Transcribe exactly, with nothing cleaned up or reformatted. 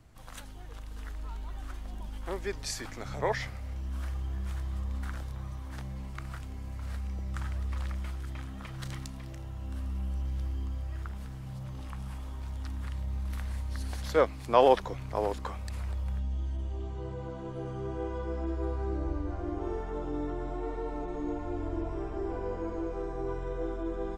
Ну, вид действительно хорош. Все, на лодку, на лодку.